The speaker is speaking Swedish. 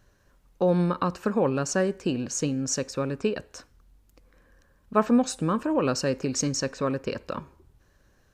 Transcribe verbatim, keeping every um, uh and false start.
Om att förhålla sig till sin sexualitet. Varför måste man förhålla sig till sin sexualitet då?